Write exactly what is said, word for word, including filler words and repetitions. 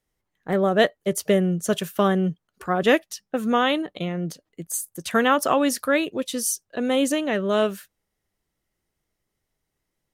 I love it. It's been such a fun project of mine, and it's the turnout's always great, which is amazing. I love